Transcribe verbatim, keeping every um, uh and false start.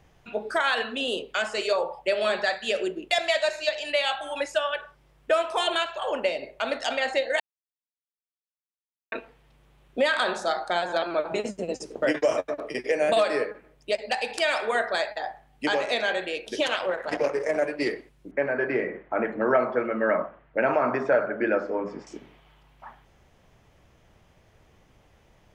People call me and say, yo, they want a date with me. Then me I go see you in there, pull me son. Don't call my phone then. I mean, I, mean, I say, right. Me I answer because I'm a business person. Yeah, but it, yeah, that, it cannot work like that. Yeah, at the end of the day, it cannot work like that. At the end of the day, the end of the day, and if I'm wrong, tell me I'm wrong. When a man decides to build a sound system,